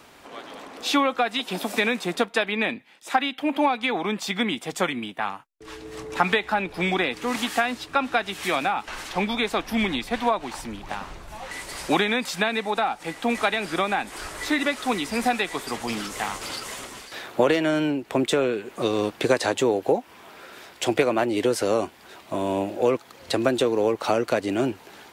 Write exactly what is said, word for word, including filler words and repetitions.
시월까지 계속되는 제첩잡이는 살이 통통하게 오른 지금이 제철입니다. 담백한 국물에 쫄깃한 식감까지 뛰어나 전국에서 주문이 쇄도하고 있습니다. 올해는 지난해보다 백 톤가량 늘어난 칠백 톤이 생산될 것으로 보입니다. 올해는 봄철 어, 비가 자주 오고 종폐가 많이 일어서 어, 올 전반적으로 올 가을까지는